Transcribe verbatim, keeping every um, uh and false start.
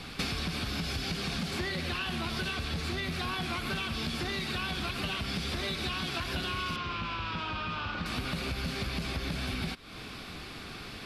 Sri Akal Bhaktanath, Sri Akal Bhaktanath, Sri Akal Bhaktanath, Sri Akal Bhaktanath.